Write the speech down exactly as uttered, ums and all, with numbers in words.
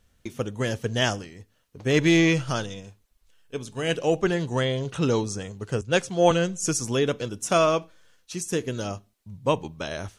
for the grand finale. But baby, honey, it was grand opening, grand closing, because next morning, sis is laid up in the tub. She's taking a bubble bath.